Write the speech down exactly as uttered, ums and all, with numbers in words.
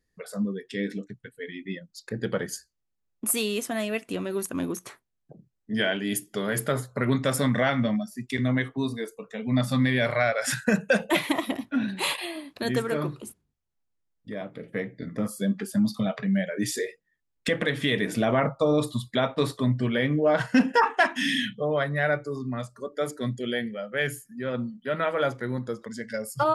conversando de qué es lo que preferiríamos. ¿Qué te parece? Sí, suena divertido, me gusta, me gusta. Ya, listo. Estas preguntas son random, así que no me juzgues porque algunas son medias raras. No te ¿Listo? preocupes. Ya, perfecto. Entonces empecemos con la primera. Dice, ¿qué prefieres? ¿Lavar todos tus platos con tu lengua o bañar a tus mascotas con tu lengua? ¿Ves? Yo, yo no hago las preguntas por si acaso.